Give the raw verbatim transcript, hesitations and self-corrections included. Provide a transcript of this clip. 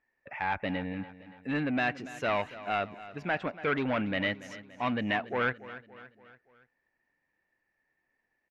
happened, and, and then the match itself. Uh, this match went thirty-one minutes on the network.